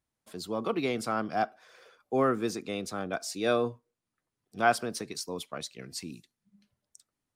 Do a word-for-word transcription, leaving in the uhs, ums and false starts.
as well. Go to Game Time app or visit game time dot co. Last minute tickets, lowest price guaranteed.